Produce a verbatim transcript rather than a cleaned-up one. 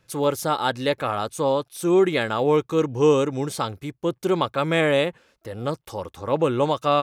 पांच वर्सां आदल्या काळाचो चड येणावळ कर भर म्हूण सांगपी पत्र म्हाका मेळ्ळें तेन्ना थरथरो भरलो म्हाका.